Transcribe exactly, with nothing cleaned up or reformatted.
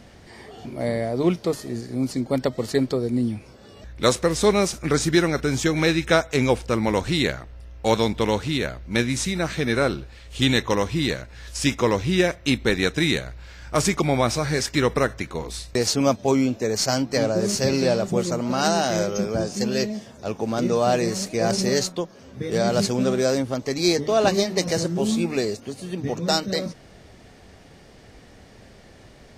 eh, adultos y un cincuenta por ciento de niños. Las personas recibieron atención médica en oftalmología, odontología, medicina general, ginecología, psicología y pediatría, así como masajes quiroprácticos. Es un apoyo interesante, agradecerle a la Fuerza Armada, agradecerle al Comando Ares que hace esto, a la Segunda Brigada de Infantería y a toda la gente que hace posible esto. Esto es importante.